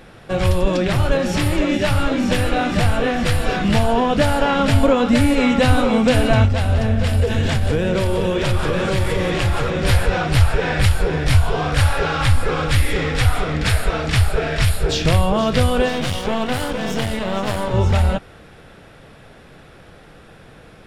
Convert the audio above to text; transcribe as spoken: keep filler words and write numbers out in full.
رسیدم بالاخره مادرم رو دیدم بالاخره به رویا چادرش رو لرزه آخر